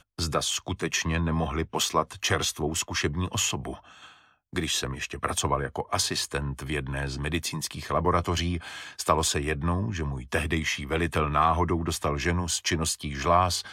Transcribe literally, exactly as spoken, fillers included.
zda skutečně nemohli poslat čerstvou zkušební osobu. Když jsem ještě pracoval jako asistent v jedné z medicínských laboratoří, stalo se jednou, že můj tehdejší velitel náhodou dostal ženu s činností žláz